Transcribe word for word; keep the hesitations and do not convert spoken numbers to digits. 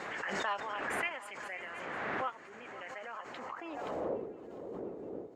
à ne pas avoir accès à cette valeur, pouvoir donner de la valeur à tout prix.